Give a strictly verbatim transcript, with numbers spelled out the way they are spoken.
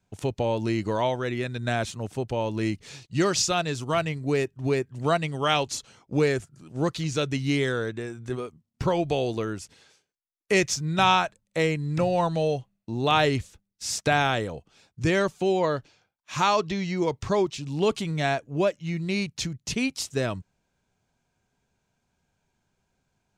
Football League or already in the National Football League. Your son is running with with running routes with rookies of the year, the, the Pro Bowlers. It's not a normal lifestyle. Therefore, how do you approach looking at what you need to teach them?